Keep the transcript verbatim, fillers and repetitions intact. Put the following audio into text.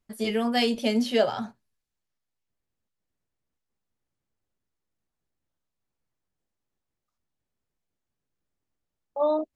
集中在一天去了。哦，